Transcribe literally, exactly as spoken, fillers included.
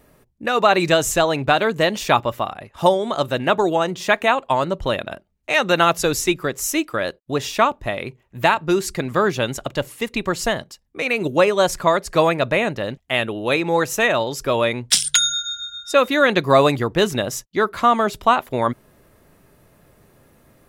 Nobody does selling better than Shopify, home of the number one checkout on the planet. And the not-so-secret secret, with Shop Pay, that boosts conversions up to fifty percent, meaning way less carts going abandoned and way more sales going... So if you're into growing your business, your commerce platform